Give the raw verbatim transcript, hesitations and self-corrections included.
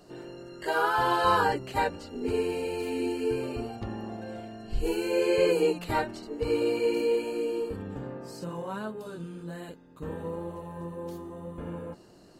God kept me, He kept me, so I wouldn't let go.